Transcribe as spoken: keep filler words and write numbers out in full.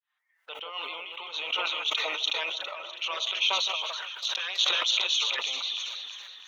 The term unit was introduced in the standard translations of Stanislavski's writings.